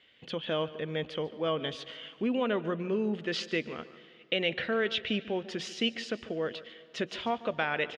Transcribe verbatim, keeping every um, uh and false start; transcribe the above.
mental health and mental wellness. We want to remove the stigma and encourage people to seek support, to talk about it,